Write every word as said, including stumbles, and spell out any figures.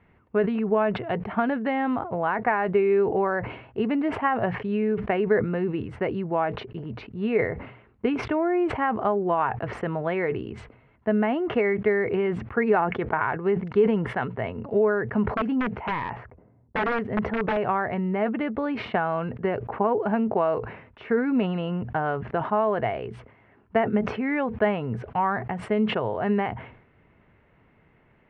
Whether you watch a ton of them like I do, or even just have a few favorite movies that you watch each year, these stories have a lot of similarities. The main character is preoccupied with getting something or completing a task. That is, until they are inevitably shown the quote-unquote true meaning of the holidays. That material things aren't essential, and that